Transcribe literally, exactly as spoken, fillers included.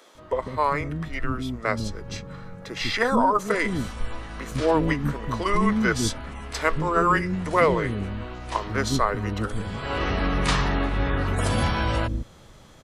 behind Peter's message to share our faith before we conclude this temporary dwelling on this side of eternity.